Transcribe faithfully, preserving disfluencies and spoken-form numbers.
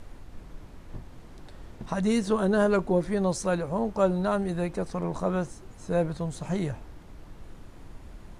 حديث أن أهلك وفينا الصالحون، قال نعم إذا كثر الخبث ثابت صحيح.